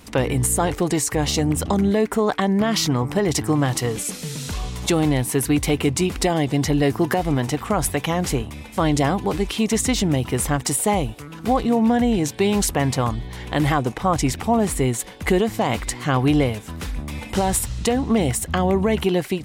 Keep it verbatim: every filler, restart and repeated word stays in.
for insightful discussions on local and national political matters. Join us as we take a deep dive into local government across the county. Find out what the key decision makers have to say, what your money is being spent on, and how the party's policies could affect how we live. Plus, don't miss our regular feature